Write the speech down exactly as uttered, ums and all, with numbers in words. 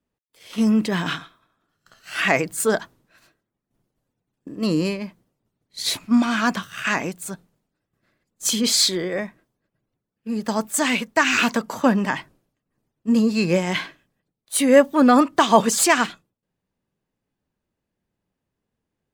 听着，孩子，你是妈的孩子，即使遇到再大的困难，你也绝不能倒下。